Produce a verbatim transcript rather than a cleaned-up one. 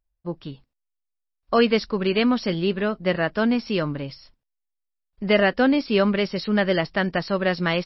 Buki. Hoy descubriremos el libro de Ratones y Hombres. De Ratones y Hombres es una de las tantas obras maestras